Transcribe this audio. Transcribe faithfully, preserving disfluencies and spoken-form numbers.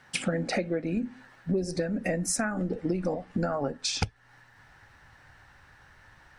for integrity, wisdom, and sound legal knowledge.